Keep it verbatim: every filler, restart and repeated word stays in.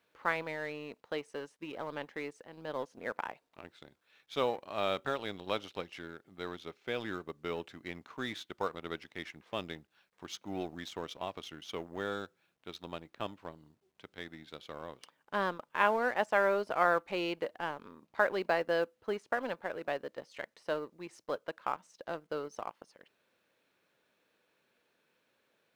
primary places, the elementaries and middles nearby. I see. So uh, apparently in the legislature, there was a failure of a bill to increase Department of Education funding for school resource officers. So where does the money come from to pay these S R Os? Um, our S R Os are paid um, partly by the police department and partly by the district. So we split the cost of those officers.